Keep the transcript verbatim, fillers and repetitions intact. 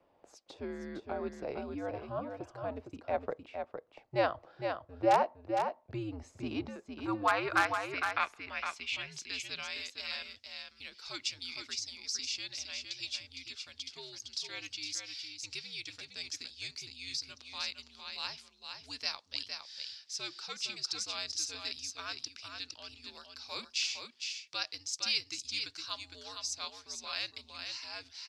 to, I would say, a year and a half is kind of the average. Now, now that that being said, the way I set up my sessions is that I am, you know, coaching you every single session, and I'm teaching you different tools and strategies, and giving you different things that you can use and apply in your life without me. So coaching is designed so that you aren't dependent on your coach, but instead that you become more self-reliant and you have